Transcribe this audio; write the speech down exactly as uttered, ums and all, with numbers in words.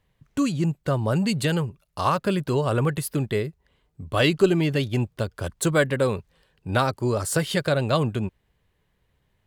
చుట్టూ ఇంతమంది జనం ఆకలితో అలమటిస్తుంటే బైకుల మీద ఇంత ఖర్చు పెట్టడం నాకు అసహ్యకరంగా ఉంటుంది.